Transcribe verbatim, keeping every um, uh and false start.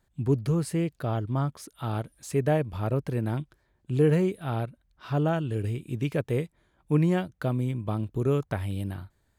ᱵᱩᱫᱽᱫᱷᱚ ᱥᱮ ᱠᱟᱨᱞ ᱢᱟᱨᱠᱥ ᱟᱨ ᱥᱮᱫᱟᱭ ᱵᱷᱟᱨᱚᱛ ᱨᱮᱱᱟᱜ ᱞᱟᱹᱲᱦᱟᱹᱭ ᱟᱨ ᱦᱟᱞᱟ ᱞᱟᱹᱲᱦᱟᱹᱭ ᱤᱫᱤ ᱠᱟᱛᱮ ᱩᱱᱤᱭᱟᱜ ᱠᱟᱹᱢᱤ ᱵᱟᱝ ᱯᱩᱨᱟᱹᱣ ᱛᱟᱸᱦᱮᱭᱮᱱᱟ ᱾